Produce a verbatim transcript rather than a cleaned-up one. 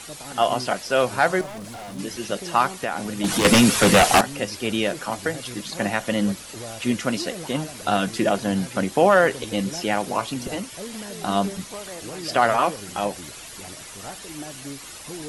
I'll, I'll start. So, hi everyone. Um, this is a talk that I'm going to be giving for the Arc Cascadia conference, which is going to happen in June twenty-second, uh, two thousand twenty-four in Seattle, Washington. Um, start off, I'll